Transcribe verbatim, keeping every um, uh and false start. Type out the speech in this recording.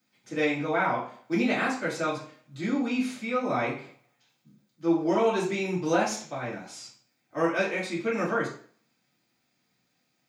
today and go out, we need to ask ourselves, do we feel like the world is being blessed by us? Or actually, put it in reverse.